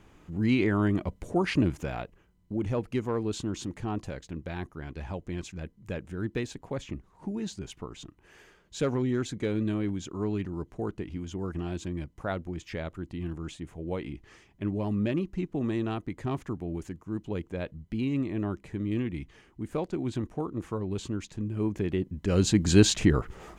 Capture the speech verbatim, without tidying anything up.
re-airing a portion of that would help give our listeners some context and background to help answer that, that very basic question. Who is this person? Several years ago, Noe was early to report that he was organizing a Proud Boys chapter at the University of Hawaii. And while many people may not be comfortable with a group like that being in our community, we felt it was important for our listeners to know that it does exist here.